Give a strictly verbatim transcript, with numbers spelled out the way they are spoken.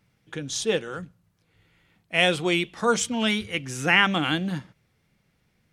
consider as we personally examine